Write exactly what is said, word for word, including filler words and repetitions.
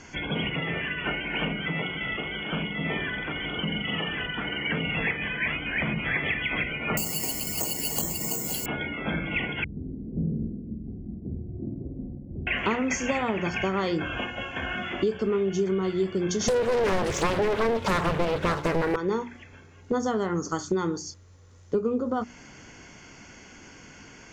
Армысыздар ардақты ағайын. екі мың жиырма екінші жылғы наурызға арналған тағы бір бағдарламаны назарларыңызға ұсынамыз. Бүгінгі